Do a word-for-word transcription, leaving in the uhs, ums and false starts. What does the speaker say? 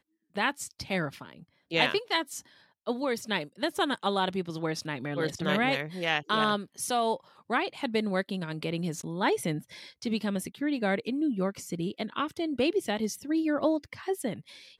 That's terrifying. Yeah. I think that's a worst nightmare. That's on a lot of people's worst nightmare worst list, nightmare. Right? Yeah, yeah. Um, so Wright had been working on getting his license to become a security guard in New York City and often babysat his three-year-old cousin.